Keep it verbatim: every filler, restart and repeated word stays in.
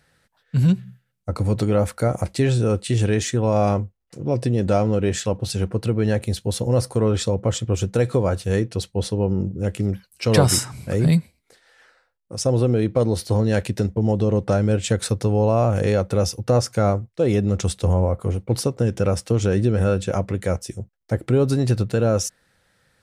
mm-hmm. ako fotografka a tiež, tiež riešila, relatívne dávno riešila, proste, že potrebuje nejakým spôsobom, ona skoro riešila opačne, pretože trekovať, hej, to spôsobom nejakým, čo Čas, robí. Hej. hej. A samozrejme vypadlo z toho nejaký ten Pomodoro timer, či ak sa to volá, hej, a teraz otázka, to je jedno, čo z toho, akože podstatné je teraz to, že ideme hľadať aplikáciu. Tak prirodzene to teraz